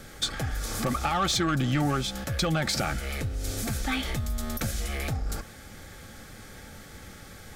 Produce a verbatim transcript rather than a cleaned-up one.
From our sewer to yours, till next time. Bye.